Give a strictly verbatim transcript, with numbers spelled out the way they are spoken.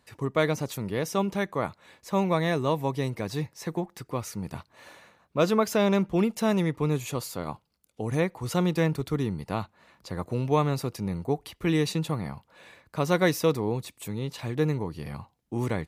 볼빨간 사춘기의 썸 탈 거야, 서은광의 Love Again까지 세 곡 듣고 왔습니다. 마지막 사연은 보니타님이 보내주셨어요. 올해 고삼이 된 도토리입니다. 제가 공부하면서 듣는 곡 키플리에 신청해요. 가사가 있어도 집중이 잘 되는 곡이에요. 우울할